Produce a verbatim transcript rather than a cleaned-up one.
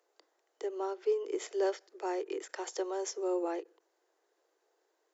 Dermaveen is loved by its customers worldwide.